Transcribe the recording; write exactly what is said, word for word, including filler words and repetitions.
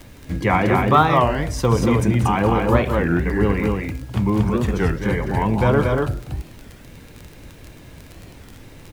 guided, guided by, by it, so it so needs, it needs an eyelet right here to really, really move the trajectory along better. better.